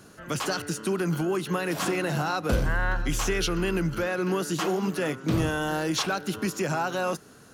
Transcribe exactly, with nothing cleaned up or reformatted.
Was dachtest du denn, wo ich meine Zähne habe? Ich seh schon, in dem Battle muss ich umdecken. Ich schlag dich, bis die Haare aus